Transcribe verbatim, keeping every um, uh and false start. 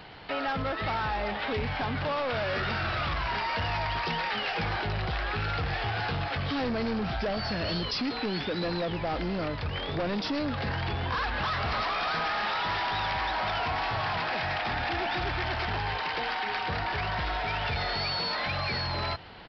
Number five, please come forward. Hi, my name is Delta, and the two things that men love about me are one and two.